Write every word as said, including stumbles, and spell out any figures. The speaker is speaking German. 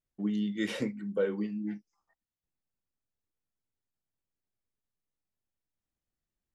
Wii, bei Wii.